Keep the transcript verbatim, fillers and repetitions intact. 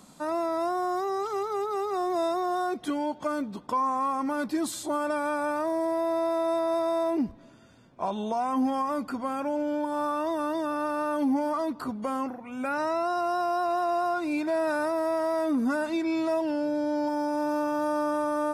قد قامت الصلاة الله أكبر الله أكبر لا إله إلا الله.